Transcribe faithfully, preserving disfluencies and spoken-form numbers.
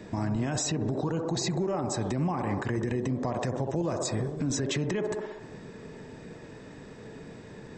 România se bucură cu siguranță de mare încredere din partea populației, însă ce-i drept,